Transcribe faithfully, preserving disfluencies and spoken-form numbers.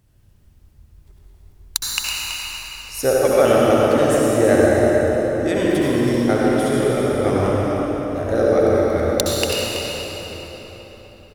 Sɛ ɔba na ɔkyɛnse bi a yɛntumi abɛtumi ama na ɛwɔ aka.